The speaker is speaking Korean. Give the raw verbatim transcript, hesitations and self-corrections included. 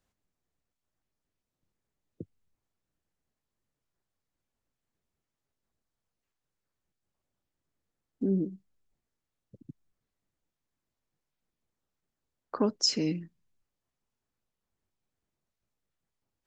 음, 그렇지.